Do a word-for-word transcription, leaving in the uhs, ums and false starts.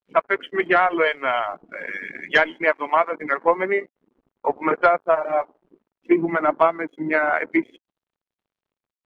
θα παίξουμε για, άλλο ένα, ε, για άλλη μια εβδομάδα την ερχόμενη, όπου μετά θα φύγουμε να πάμε σε μια επίσης